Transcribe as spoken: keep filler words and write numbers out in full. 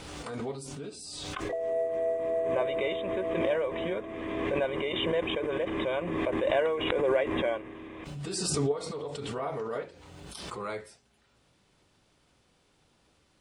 And what is this? Navigation system error occurred. The navigation map shows a left turn, but the arrow shows a right turn. This is the voice note of the driver, right? Correct.